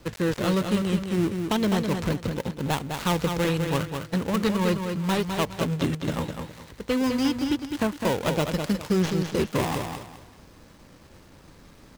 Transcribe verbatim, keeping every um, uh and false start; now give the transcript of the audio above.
Researchers are looking into fundamental principles about how the brain works, and organoids might help them do so. But they will need to be careful about the conclusions they draw.